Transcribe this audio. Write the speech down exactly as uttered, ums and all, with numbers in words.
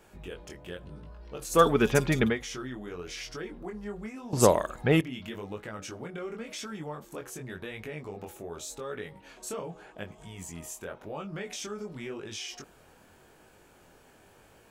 Get to getting. Let's start with attempting to make sure your wheel is straight when your wheels are. Maybe give a look out your window to make sure you aren't flexing your dank angle before starting. So, an easy step one, make sure the wheel is straight.